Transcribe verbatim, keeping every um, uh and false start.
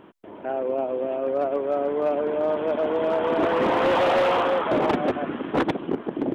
Wow, wow, wow, wow, wow, wow, wow, wow, wow.